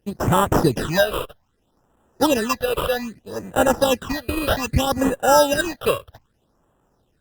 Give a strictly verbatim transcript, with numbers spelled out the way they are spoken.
toxic, right? We're gonna look at some N F L Q Bs who are probably all innocent.